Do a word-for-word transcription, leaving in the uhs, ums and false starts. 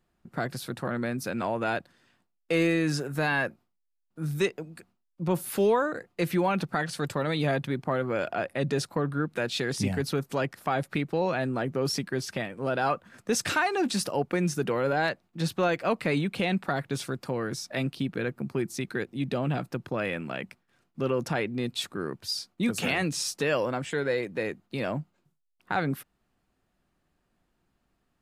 practice for tournaments and all that, is that the, before, if you wanted to practice for a tournament, you had to be part of a, a, a Discord group that shares secrets yeah. with like five people, and like those secrets can't let out. This kind of just opens the door to that. Just be like, okay, you can practice for tours and keep it a complete secret. You don't have to play in like little tight niche groups. You That's can right. still, and I'm sure they, they, you know, having